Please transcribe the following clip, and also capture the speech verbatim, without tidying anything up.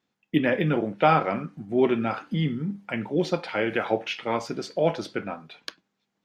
In Erinnerung daran wurde nach ihm ein großer Teil der Hauptstraße des Ortes benannt.